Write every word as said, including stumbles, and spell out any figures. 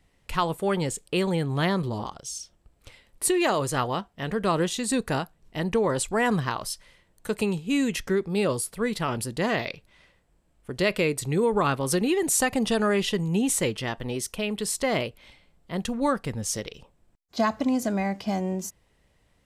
California's alien land laws. Tsuya Ozawa and her daughters Shizuka and Doris ran the house, cooking huge group meals three times a day. For decades, new arrivals and even second-generation Nisei Japanese came to stay and to work in the city. Japanese Americans